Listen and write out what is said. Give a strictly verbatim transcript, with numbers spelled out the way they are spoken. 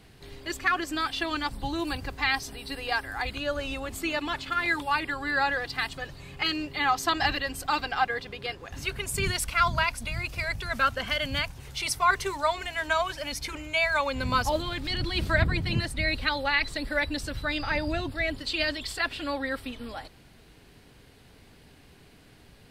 This cow does not show enough volumen capacity to the udder. Ideally, you would see a much higher, wider rear udder attachment and, you know, some evidence of an udder to begin with. As you can see, this cow lacks dairy character about the head and neck. She's far too Roman in her nose and is too narrow in the muzzle. Although admittedly, for everything this dairy cow lacks in correctness of frame, I will grant that she has exceptional rear feet and legs.